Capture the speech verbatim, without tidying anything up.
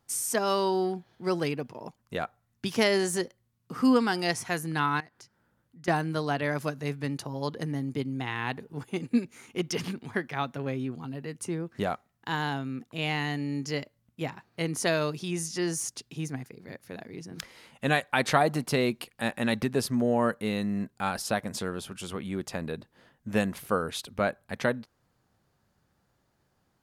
so relatable. Yeah. Because who among us has not done the letter of what they've been told and then been mad when it didn't work out the way you wanted it to? Yeah. Um, and yeah. And so he's just, he's my favorite for that reason. And I, I tried to take, and I did this more in uh, second service, which is what you attended, than first, but I tried to